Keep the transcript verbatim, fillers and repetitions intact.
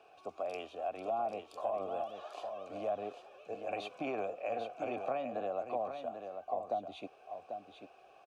questo paese, arrivare, correre, pigliare respiro e riprendere la corsa autentici.